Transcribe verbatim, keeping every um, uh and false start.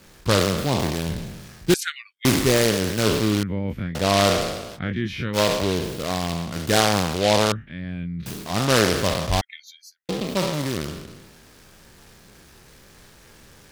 Press one. This time on a weekday, there's no food involved, thank God. I just show up with uh, a gallon of water, and I'm ready to fucking podcast this. What the fuck are you doing?